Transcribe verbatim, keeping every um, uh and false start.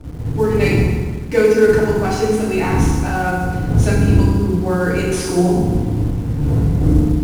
We're going to go through a couple questions that we asked uh, some people who were in school.